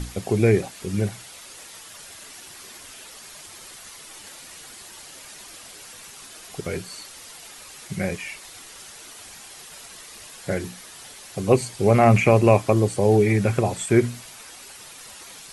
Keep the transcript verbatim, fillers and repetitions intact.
الكلية والمنح. كويس، ماشي، حلو. خلصت، وانا ان شاء الله هخلص اهو، ايه داخل على الصيف.